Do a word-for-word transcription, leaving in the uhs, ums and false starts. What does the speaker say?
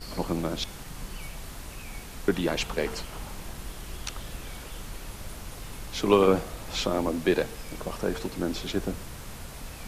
nog een uh, die hij spreekt. Zullen we samen bidden? Ik wacht even tot de mensen zitten.